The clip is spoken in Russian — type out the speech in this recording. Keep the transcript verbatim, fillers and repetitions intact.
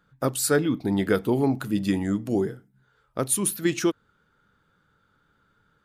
абсолютно не готовым к ведению боя. Отсутствие четкого